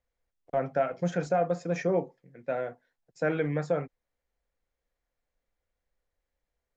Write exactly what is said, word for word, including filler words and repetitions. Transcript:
فانت اتناشر ساعه بس ده شغل. انت هتسلم مثلا